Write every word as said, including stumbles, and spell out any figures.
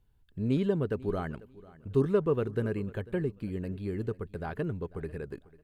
நீலமத புராணம் துர்லபவர்தனரின் கட்டளைக்கு இணங்கி எழுதப்பட்டதாக நம்பப்படுகிறது.